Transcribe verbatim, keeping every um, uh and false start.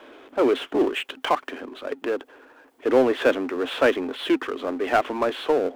I was foolish to talk to him as I did. It only set him to reciting the sutras on behalf of my soul.